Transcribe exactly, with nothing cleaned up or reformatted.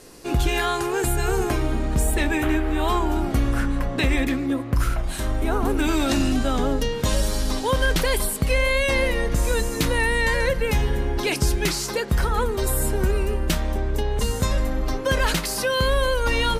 Ki yalnızım, sevenim yok, değerim yok yanında. Unut eski günleri, geçmişte kalsın. Bırak şu yalan